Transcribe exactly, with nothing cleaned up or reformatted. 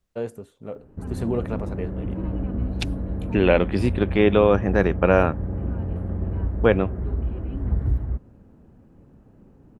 de estos. La- estoy seguro que la pasarías muy bien. Claro que sí, creo que lo agendaré para, bueno,